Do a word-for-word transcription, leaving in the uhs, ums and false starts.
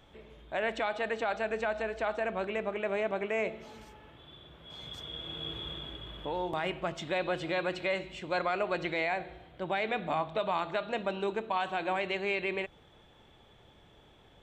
अरे चाचा रे चाचा रे चाचा रे चाचा रे भगले भगले भैया भगले। ओ भाई बच गए बच गए बच गए, शुक्र मानो बच गए यार। तो भाई मैं भागता भागता अपने बंदों के पास आ गया। भाई देखो ये रे मेरे